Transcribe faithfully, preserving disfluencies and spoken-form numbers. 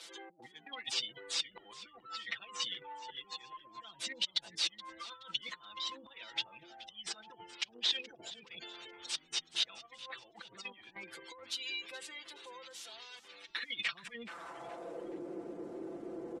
五月六日起，全国六至开启，连选五大经济产区，阿拉比卡拼配而成，低酸度、中深度烘焙，清清调味，口感均匀。可以咖啡。